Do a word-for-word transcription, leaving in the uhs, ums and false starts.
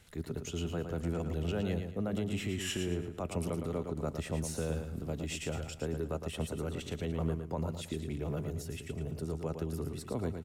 które przeżywają prawdziwe oblężenie. No na dzień dzisiejszy, patrząc rok do roku dwa tysiące dwudziesty czwarty do dwa tysiące dwudziestego piątego, mamy ponad ćwierć miliona więcej ściągniętych z opłaty uzdrowiskowej.